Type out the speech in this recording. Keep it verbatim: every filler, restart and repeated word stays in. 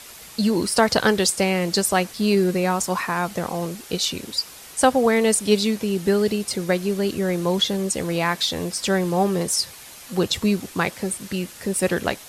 you start to understand, just like you, they also have their own issues. Self-awareness gives you the ability to regulate your emotions and reactions during moments which we might cons- be considered like